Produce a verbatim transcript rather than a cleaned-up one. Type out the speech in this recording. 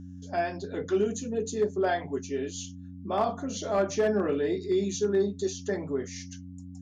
and agglutinative languages, markers are generally easily distinguished.